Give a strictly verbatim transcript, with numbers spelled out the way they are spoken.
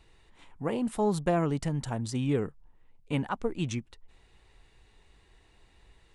Rain falls barely ten times a year. In Upper Egypt,